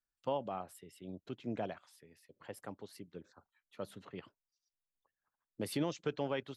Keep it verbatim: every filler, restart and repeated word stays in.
fort, bah, c'est c'est une, toute une galère. C'est c'est presque impossible de le faire. Tu vas souffrir. Mais sinon, je peux t'envoyer tout